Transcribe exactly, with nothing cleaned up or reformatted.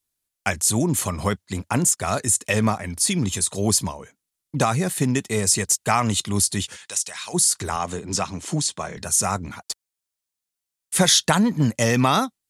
Als Sohn von Häuptling Ansgar ist Elmar ein ziemliches Großmaul. Daher findet er es jetzt gar nicht lustig, dass der Haussklave in Sachen Fußball das Sagen hat. »Verstanden, Elmar?«